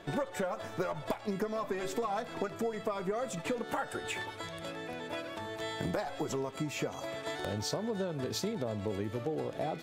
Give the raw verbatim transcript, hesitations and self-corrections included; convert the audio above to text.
Brook trout that a button come off of his fly, went forty-five yards and killed a partridge. And that was a lucky shot. And some of them that seemed unbelievable were absolutely